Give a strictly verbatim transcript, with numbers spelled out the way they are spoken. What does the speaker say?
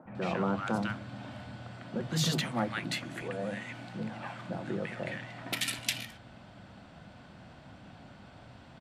shot last time. time. Let's, Let's just do it like two feet away. away. You know, that'll be okay. Be okay.